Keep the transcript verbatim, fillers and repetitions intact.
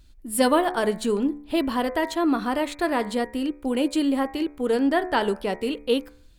जवळअर्जुन हे भारताच्या महाराष्ट्र राज्यातील पुणे जिल्ह्यातील पुरंदर तालुक्यातील एक